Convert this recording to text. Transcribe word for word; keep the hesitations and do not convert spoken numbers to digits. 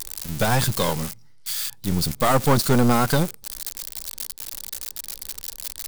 bijgekomen. Je moet een PowerPoint kunnen maken.